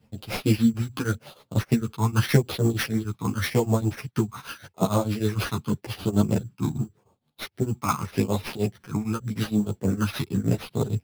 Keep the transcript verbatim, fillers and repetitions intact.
nejaký vítr vlastne do toho našeho přemýšlení, do toho našeho mindsetu a že zase to posuneme tu spolupráci vlastně, kterou nabízíme pro naše investory